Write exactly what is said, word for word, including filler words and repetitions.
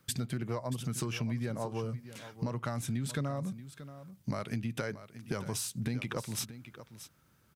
is natuurlijk wel anders met social media en alle Marokkaanse nieuwskanalen. Maar in die tijd ja, was denk ik Atlas